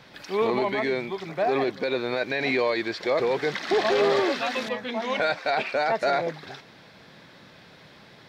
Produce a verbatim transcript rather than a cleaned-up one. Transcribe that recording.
A little, little bit bigger than, looking bad. A little bit better than that nanny eye you just got. Talking. Oh, that was looking good. That's a good.